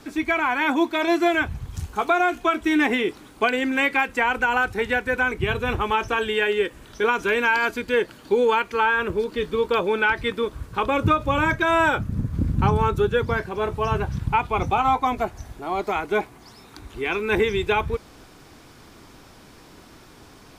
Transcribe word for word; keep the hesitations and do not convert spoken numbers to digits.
શિકાર હારે શું કરે છે ને ખબર જ પડતી નહીં પણ એમને કા ચાર દાડા થઈ જતે તાણ ઘેર જઈને સમાચાર લઈ આવીએ પેલા જઈને આવ્યા છે તે હું વાત લાયા ને હું કીધું કે હું ના કીધું ખબર તો પડે કે હા જોજે કોઈ ખબર પડે આ પરભારો કામ કર ના તો આજે ઘેર નહીં વિજાપુર